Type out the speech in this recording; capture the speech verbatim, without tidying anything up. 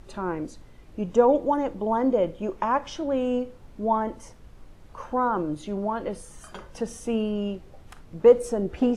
times. You don't want it blended. You actually want crumbs. You want to see bits and pieces